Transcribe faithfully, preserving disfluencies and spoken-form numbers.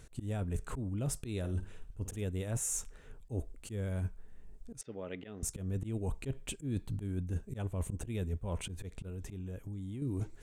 jävligt coola spel på tre D S, och eh, så var det ganska mediokert utbud, i alla fall från tredjepartsutvecklare till Wii U.